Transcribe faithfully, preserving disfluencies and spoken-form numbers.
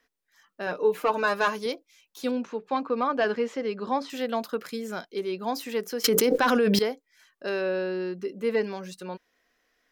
euh, aux formats variés, qui ont pour point commun d'adresser les grands sujets de l'entreprise et les grands sujets de société par le biais euh, d'événements, justement.